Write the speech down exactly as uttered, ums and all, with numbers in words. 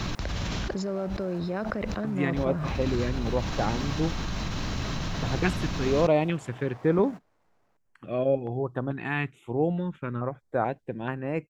زолотой якорь دي يعني وقت أنافا. حلو يعني، ورحت عنده حجزت الطيارة يعني وسافرت له. اه وهو كمان قاعد في روما، فانا رحت قعدت معاه هناك.